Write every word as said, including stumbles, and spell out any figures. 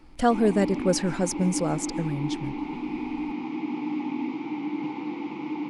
Tell her that it was her husband's last arrangement.